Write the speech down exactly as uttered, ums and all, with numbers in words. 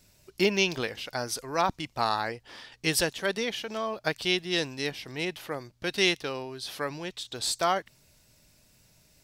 in English as Rapi pie, is a traditional Acadian dish made from potatoes from which the starch